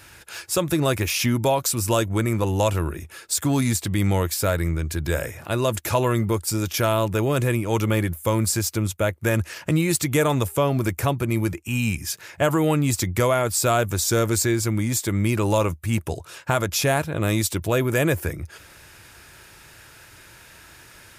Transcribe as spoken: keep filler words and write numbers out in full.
Something like a shoebox was like winning the lottery. School used to be more exciting than today. I loved coloring books as a child. There weren't any automated phone systems back then, and you used to get on the phone with a company with ease. Everyone used to go outside for services, and we used to meet a lot of people, have a chat, and I used to play with anything.